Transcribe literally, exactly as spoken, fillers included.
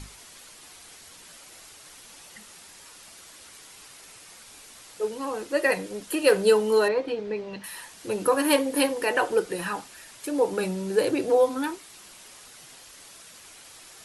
Đúng rồi, với cả cái kiểu nhiều người ấy thì mình mình có cái thêm thêm cái động lực để học, chứ một mình dễ bị buông lắm.